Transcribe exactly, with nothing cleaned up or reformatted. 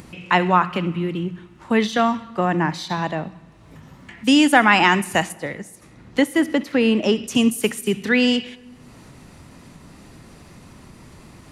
I walk in beauty. Hujo go na shadow. These are my ancestors. This is between eighteen sixty-three